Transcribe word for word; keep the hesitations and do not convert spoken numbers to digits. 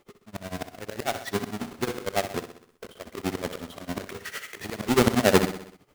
eh, ai ragazzi, io tra l'altro posso anche dire, insomma, che, che si chiama Io non ero